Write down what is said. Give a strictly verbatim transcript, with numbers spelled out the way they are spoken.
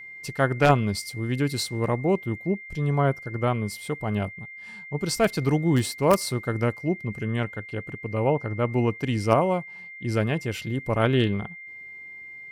как данность. Вы ведете свою работу, и клуб принимает как данность, все понятно. Но представьте другую ситуацию, когда клуб, например, как я преподавал, когда было три зала, и занятия шли параллельно.